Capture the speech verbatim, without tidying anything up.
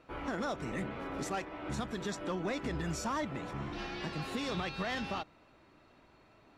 I don't know, Peter. It's like something just awakened inside me. I can feel my grandfather...